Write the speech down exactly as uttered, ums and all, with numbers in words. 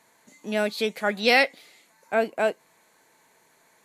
No shade card yet. Uh, uh,